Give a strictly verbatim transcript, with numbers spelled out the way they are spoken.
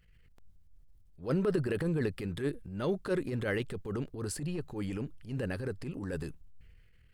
ஒன்பது கிரகங்களுக்கென்று நௌகர் என்று அழைக்கப்படும் ஒரு சிறிய கோயிலும் இந்த நகரத்தில் உள்ளது.